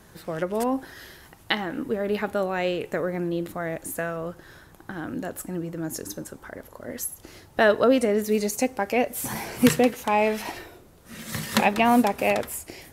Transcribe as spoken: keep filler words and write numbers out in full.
affordable. Um, we already have the light that we're going to need for it, so um, that's going to be the most expensive part, of course. But what we did is we just took buckets, these big five, five gallon buckets.